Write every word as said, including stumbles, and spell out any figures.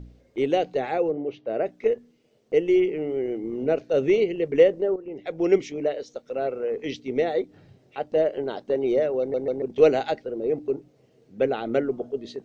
الى تعاون مشترك اللي نرتضيه لبلادنا واللي نحبوا نمشوا الى استقرار اجتماعي حتى نعتني ونتولها اكثر ما يمكن بالعمل وبقدس